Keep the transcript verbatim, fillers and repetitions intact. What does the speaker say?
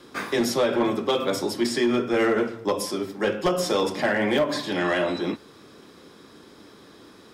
Inside one of the blood vessels, we see that there are lots of red blood cells carrying the oxygen around in.